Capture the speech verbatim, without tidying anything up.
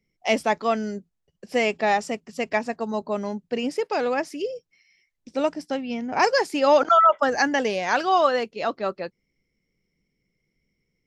está con, se, ca- se, se casa como con un príncipe o algo así. Esto es lo que estoy viendo. Algo así. Oh, no, no, pues ándale. Algo de que, ok, ok, ok.